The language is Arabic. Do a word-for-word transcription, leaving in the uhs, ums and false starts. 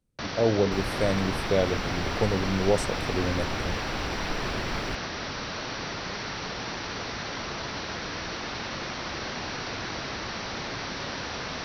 الأول والثاني والثالث اللي بيكونوا بالوسط خلينا نحكي.